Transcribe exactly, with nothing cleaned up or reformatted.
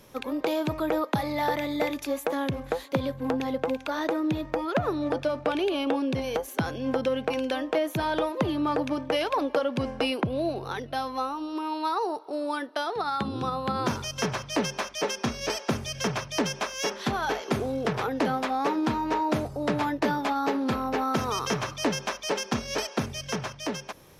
కుంటే ఒకడు అల్లారల్లరి చేస్తాడు, తెలుపు నలుపు కాదు మీకు రంగుతో పని ఏముంది, సందు దొరికిందంటే చాలు మీ మగ బుద్ధే వంకర బుద్ధి. ఊ అంటావా అమ్మవా, ఊ అంటావా అమ్మవా, హాయ్ ఊ అంటావా అమ్మవా, ఊ అంటావా అమ్మవా.